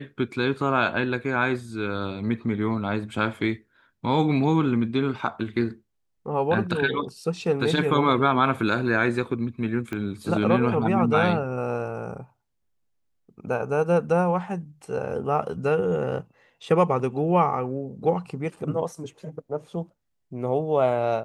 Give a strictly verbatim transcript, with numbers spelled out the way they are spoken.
بتلاقيه طالع قايل لك ايه، عايز آه، مية مليون، عايز مش عارف ايه. ما هو هو اللي مديله الحق لكده. هو يعني تخيل، برضه السوشيال انت ميديا شايف عمر ربيعة برضه. معانا في الاهلي عايز ياخد مية مليون في لا، السيزونين، رامي واحنا ربيعة عاملين ده معاه ايه؟ ده ده ده ده واحد، لا ده شبه بعد جوع، وجوع كبير في انه اصلا مش مصدق نفسه ان هو